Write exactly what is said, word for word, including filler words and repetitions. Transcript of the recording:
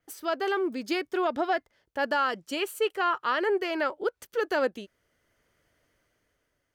स्वदलं विजेतृ अभवत् तदा जेस्सिका आनन्देन उत्प्लुतवती।